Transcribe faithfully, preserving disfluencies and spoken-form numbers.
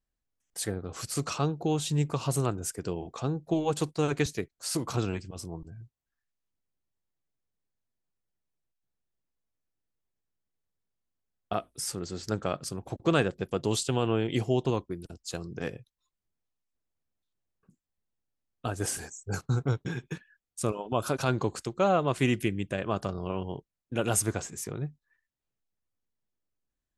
確かになんか普通観光しに行くはずなんですけど、観光はちょっとだけしてすぐカジノに行きますもんね。あ、そうです、そうです。なんかその国内だとやっぱどうしてもあの違法賭博になっちゃうんで、あ、ですです。その、まあ、か韓国とか、まあ、フィリピンみたい、まあ、あとあの、ラ、ラスベガスですよね。